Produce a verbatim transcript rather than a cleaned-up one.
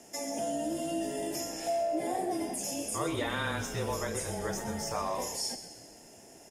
Oh yes, they've already undressed themselves.